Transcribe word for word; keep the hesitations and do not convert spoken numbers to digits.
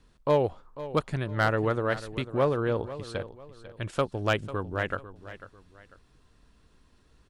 "Oh, what can it matter whether I speak well or ill?" he said, and felt the light grow brighter.